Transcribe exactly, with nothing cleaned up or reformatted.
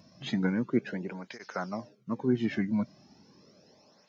inshingano yo kwicungira umutekano no kuba ijisho ry'umutekano